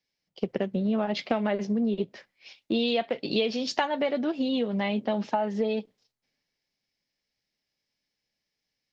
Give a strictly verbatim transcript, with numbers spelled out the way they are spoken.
que para mim eu acho que é o mais bonito. E a, e a gente está na beira do rio, né? Então fazer